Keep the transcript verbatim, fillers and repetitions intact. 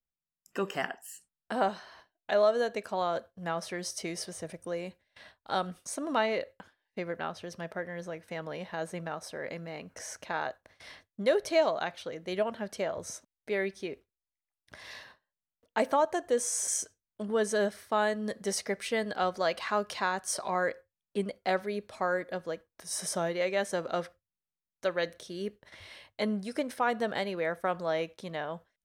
Go cats. Uh, I love that they call out Mousers too specifically. Um, some of my favorite Mousers, my partner's like family has a Mouser, a Manx cat. No tail, actually. They don't have tails. Very cute. I thought that this was a fun description of like how cats are in every part of like the society, I guess, of, of the Red Keep. And you can find them anywhere from like, you know,